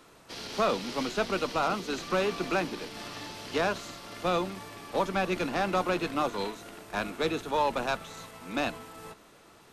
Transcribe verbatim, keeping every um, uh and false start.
Foam from a separate appliance is sprayed to blanket it. Gas, foam, automatic and hand-operated nozzles, and greatest of all, perhaps, men.